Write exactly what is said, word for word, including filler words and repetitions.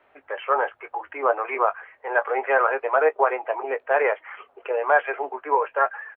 personas que cultivan oliva en la provincia de Albacete, más de cuarenta mil hectáreas, y que además es un cultivo que está